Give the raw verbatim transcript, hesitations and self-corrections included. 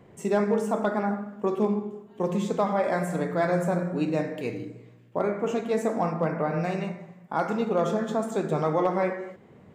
শ্রীরামপুর ছাপাখানা প্রথম প্রতিষ্ঠিত হয়, অ্যান্সার হবে কয়ের অ্যান্সার উইলিয়াম ক্যারি। পরের প্রশ্ন কি আছে ওয়ান পয়েন্ট ওয়ান নাইনে আধুনিক রসায়ন শাস্ত্রের জনক বলা হয়